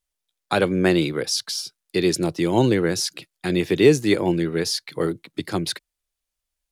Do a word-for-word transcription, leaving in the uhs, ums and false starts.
out of many risks. It is not the only risk, and if it is the only risk or becomes